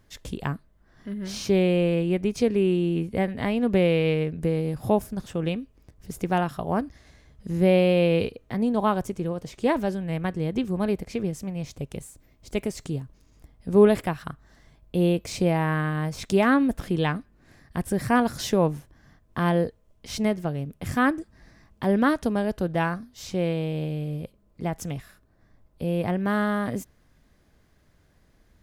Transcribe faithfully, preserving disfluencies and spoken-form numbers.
שקיעה, שידיד שלי, היינו בחוף נחשולים, פסטיבל האחרון, ואני נורא רציתי לראות את השקיעה, ואז הוא נעמד לידי, והוא אומר לי, תקשיבי, יסמין, יש טקס, יש טקס שקיעה. והוא הולך ככה. כשהשקיעה מתחילה, את צריכה לחשוב על שני דברים. אחד, על מה את אומרת תודה ש... לעצמך. על מה...